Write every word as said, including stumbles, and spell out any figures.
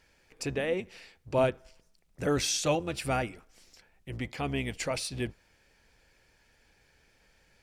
today, but there's so much value in becoming a trusted